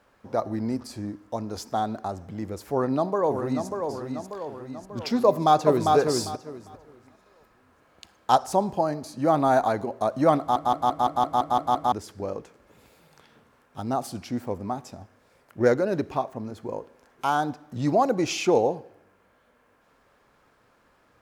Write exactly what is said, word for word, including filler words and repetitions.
that we need to understand as believers for a number of reasons. The truth of the matter is this. At some point, you and I are go, uh, you and I are this world. And that's the truth of the matter. We are going to depart from this world. And you want to be sure